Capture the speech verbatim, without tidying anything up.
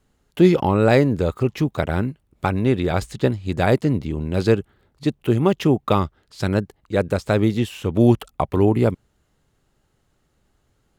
تُہۍ آن لایِن دٲخلہٕ چھِو کران، پننہِ ریاستہٕ چٮ۪ن ہِدایتَن دِیِو نظر زِ تۄہہِ ما چھِو کانٛہہ سند یا دستاویزی ثبوت اپلوڈ یا